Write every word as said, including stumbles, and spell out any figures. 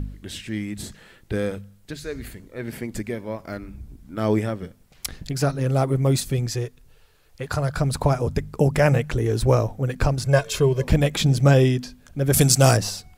the streets, the just everything, everything together, and now we have it. Exactly, and like with most things, it it kind of comes quite or organically as well. When it comes natural, the connection's made, and everything's nice.